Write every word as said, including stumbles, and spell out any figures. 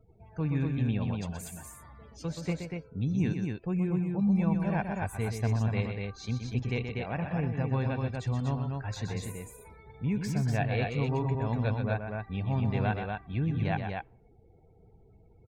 という意味を持ちます。そしてみゆという本名から派生したもので、神秘的で柔らかい歌声が特徴の歌手です。みゆきさんが影響を受けた音楽は日本ではユイヤ、